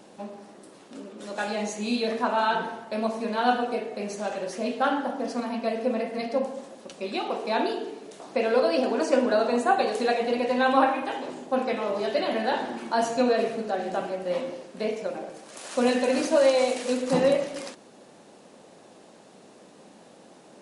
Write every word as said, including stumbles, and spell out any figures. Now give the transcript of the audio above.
no cabía en sí, yo estaba emocionada porque pensaba, pero si hay tantas personas en Cádiz que merecen esto, ¿por qué yo? ¿Por qué a mí? Pero luego dije, bueno, si el jurado pensaba que yo soy la que tiene que tener la mejor pinta, pues ¿por qué no lo voy a tener, verdad? Así que voy a disfrutar yo también de, de este honor. Con el permiso de, de ustedes...